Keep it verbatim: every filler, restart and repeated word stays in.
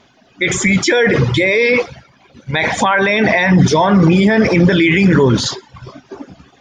It featured Guy McFarlane and John Meehan in the leading roles.